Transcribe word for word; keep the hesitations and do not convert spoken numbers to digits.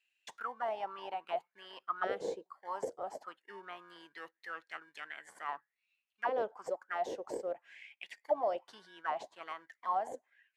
és próbálja méregetni a másikhoz azt, hogy ő mennyi időt tölt el ugyanezzel. Vállalkozóknál sokszor egy komoly kihívást jelent az,